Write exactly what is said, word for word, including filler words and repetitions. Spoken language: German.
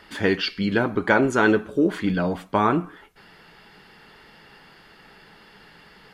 Feldspieler begann seine Profilaufbahn